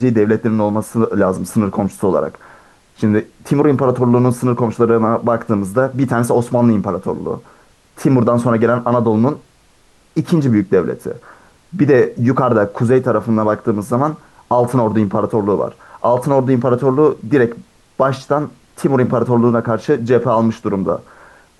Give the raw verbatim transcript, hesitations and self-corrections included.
devletlerin olması lazım sınır komşusu olarak. Şimdi Timur İmparatorluğu'nun sınır komşularına baktığımızda bir tanesi Osmanlı İmparatorluğu. Timur'dan sonra gelen Anadolu'nun ikinci büyük devleti. Bir de yukarıda kuzey tarafına baktığımız zaman Altınordu İmparatorluğu var. Altınordu İmparatorluğu direkt baştan Timur İmparatorluğu'na karşı cephe almış durumda.